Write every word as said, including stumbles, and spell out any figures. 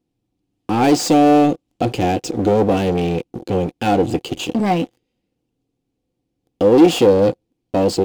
I saw a cat go by me going out of the kitchen. Right. Alicia also